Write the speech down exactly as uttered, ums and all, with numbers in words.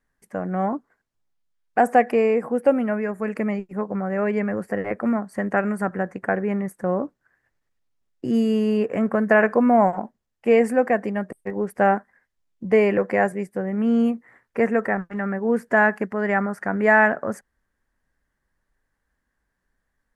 esto, ¿no? Hasta que justo mi novio fue el que me dijo como de, oye, me gustaría como sentarnos a platicar bien esto y encontrar como qué es lo que a ti no te gusta de lo que has visto de mí, qué es lo que a mí no me gusta, qué podríamos cambiar. O